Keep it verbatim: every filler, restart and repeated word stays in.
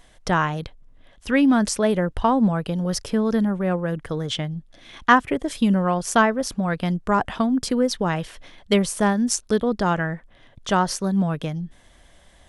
died. Three months later, Paul Morgan was killed in a railroad collision. After the funeral, Cyrus Morgan brought home to his wife their son's little daughter, Jocelyn Morgan.